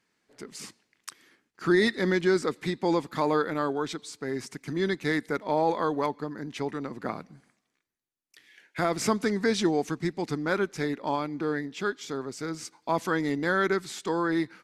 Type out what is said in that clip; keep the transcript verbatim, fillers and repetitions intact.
Create images of people of color in our worship space to communicate that all are welcome and children of God. Have something visual for people to meditate on during church services, offering a narrative, story,